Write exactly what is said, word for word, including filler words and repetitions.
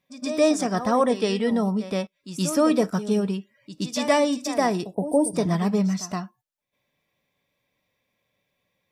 自転車が倒れているのを見て、急いで駆け寄り、一台一台起こして並べました。